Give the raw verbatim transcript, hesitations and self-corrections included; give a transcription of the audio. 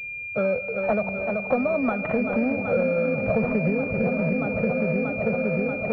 Euh, alors, alors, comment malgré tout euh, procéder, procéder, procéder, procéder